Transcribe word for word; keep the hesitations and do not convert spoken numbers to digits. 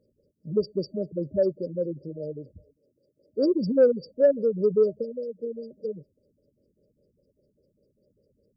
just to simply take and meditate. It was really struggled with this. I know it